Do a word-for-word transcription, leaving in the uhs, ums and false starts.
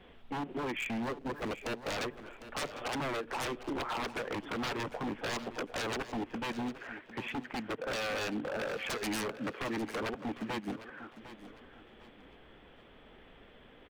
in uu heshiiyo marka la soo gaaray taas ama la tahay waxa hadda ay Soomaaliya ku nisaan boqolkiiba laba kun iyo siddeed heshiiskii sharciga batroolka laba kun iyo siddeed